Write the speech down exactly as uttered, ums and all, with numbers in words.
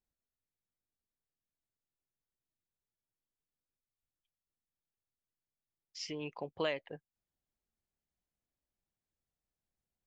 Sim, completa.